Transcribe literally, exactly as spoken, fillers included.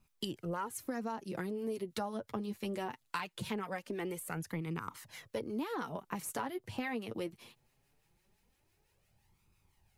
It lasts forever. You only need a dollop on your finger. I cannot recommend this sunscreen enough. But now I've started pairing it with